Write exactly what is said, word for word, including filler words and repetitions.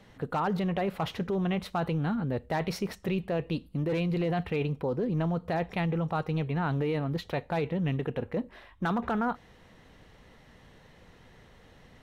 Call generate ஆகி first two minutes பார்த்தீங்கன்னா அந்த தேர்ட்டி சிக்ஸ் த்ரீ தேர்ட்டி இந்த ரேஞ்சிலே தான் ட்ரேடிங் போகுது. இன்னமும் தேர்ட் கேண்டிலும் பார்த்தீங்க அப்படின்னா அங்கேயே வந்து ஸ்ட்ரெக் ஆகிட்டு நின்றுக்கிட்டு இருக்குது. நமக்கான